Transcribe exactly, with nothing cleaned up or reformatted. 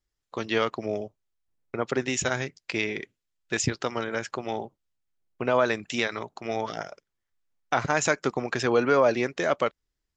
conlleva como un aprendizaje que de cierta manera es como una valentía, ¿no? Como, a- ajá, exacto, como que se vuelve valiente a partir